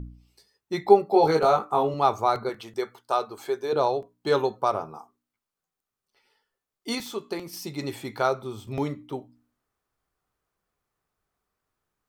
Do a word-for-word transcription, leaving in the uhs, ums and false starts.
e concorrerá a uma vaga de deputado federal pelo Paraná. Isso tem significados muito